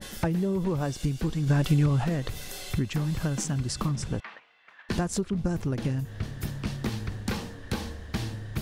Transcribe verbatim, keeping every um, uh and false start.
I know who has been putting that in your head, rejoined Helsam disconsolately. That's little Bertel again.